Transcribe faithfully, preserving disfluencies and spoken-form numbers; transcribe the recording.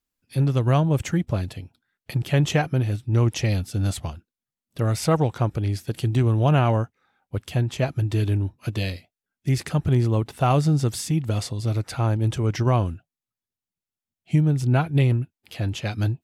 into the realm of tree planting, and Ken Chapman has no chance in this one. There are several companies that can do in one hour what Ken Chapman did in a day. These companies load thousands of seed vessels at a time into a drone. Humans not named Ken Chapman